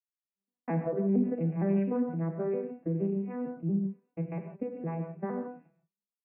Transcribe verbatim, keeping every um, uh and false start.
According to encouragement and operate to live healthy and active lifestyle